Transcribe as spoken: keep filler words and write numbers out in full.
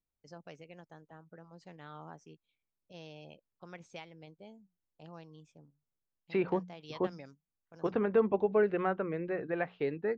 esos países que no están tan promocionados así eh, comercialmente, es buenísimo. Me Sí, jus- encantaría jus- también conocer. justamente un poco por el tema también de, de la gente